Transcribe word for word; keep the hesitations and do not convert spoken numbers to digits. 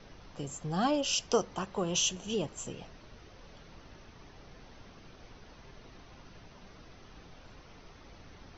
Ты знаешь, что такое Швеция?